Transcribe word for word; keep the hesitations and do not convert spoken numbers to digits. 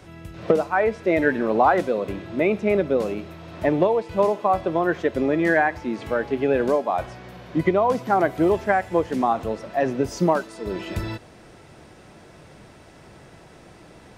For the highest standard in reliability, maintainability, and lowest total cost of ownership in linear axes for articulated robots, you can always count on Noodle Track Motion Modules as the smart solution.